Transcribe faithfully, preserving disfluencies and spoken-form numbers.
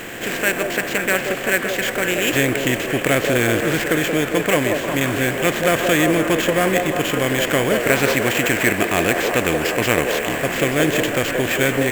czy swojego przedsiębiorcy, którego się szkolili? Dzięki współpracy uzyskaliśmy kompromis między pracodawcą i jego potrzebami i potrzebami szkoły. Prezes i właściciel firmy Alex Tadeusz Ożarowski. Absolwenci czy też szkół średnich